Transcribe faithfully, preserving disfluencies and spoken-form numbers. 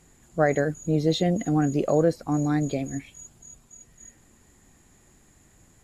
writer, musician, and one of the oldest online gamers.